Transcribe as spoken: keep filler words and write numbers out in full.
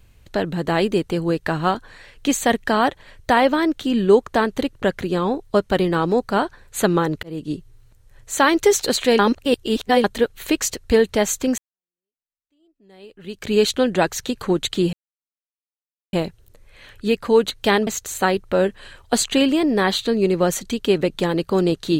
पर बधाई देते हुए कहा कि सरकार ताइवान की लोकतांत्रिक प्रक्रियाओं और परिणामों का सम्मान करेगी। साइंटिस्ट ऑस्ट्रेलिया के एकमात्र फिक्स्ड पिल टेस्टिंग तीन नए रिक्रिएशनल ड्रग्स की खोज की है। ये खोज कैनवेस्ट साइट पर ऑस्ट्रेलियन नेशनल यूनिवर्सिटी के वैज्ञानिकों ने की।